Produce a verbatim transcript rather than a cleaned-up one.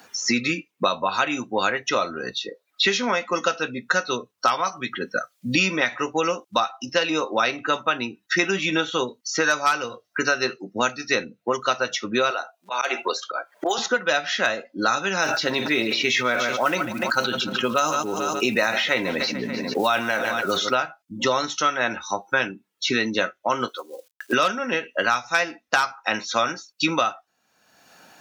CD বা বাহারি উপহারের চল রয়েছে। সে সময় কলকাতার বিখ্যাত তামাক বিক্রেতা ডি ম্যাক্রোপোলো বা ইতালীয় ওয়াইন কোম্পানি ফেরুজিনোসো সেরাভালো ক্রেতাদের উপহার দিতেন কলকাতার ছবিওয়ালা বাহারি পোস্টকার্ড। পোস্টকার্ড ব্যবসায় লাভের হাতছানি পেয়ে সে সময় অনেক বিখ্যাত চিত্রগ্রাহক এই ব্যবসায় নেমেছিলেন। ওয়ার্নার রোসলার, জনস্টন অ্যান্ড হফম্যান ছিলেন যার অন্যতম। লন্ডনের রাফায়েল টাক অ্যান্ড সন্স কিংবা